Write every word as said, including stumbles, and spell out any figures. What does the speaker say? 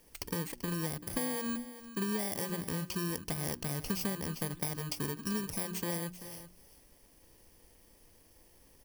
is Leah Penn. Leah is an anti-dietitian and certified in food eating cancer.